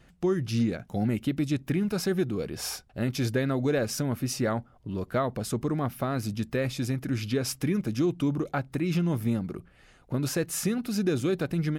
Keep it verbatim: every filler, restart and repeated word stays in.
por dia, com uma equipe de trinta servidores. Antes da inauguração oficial, o local passou por uma fase de testes entre os dias trinta de outubro a três de novembro, quando setecentos e dezoito atendimentos